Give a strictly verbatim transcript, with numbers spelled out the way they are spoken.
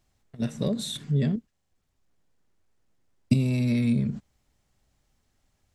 A las dos, ¿ya? Eh,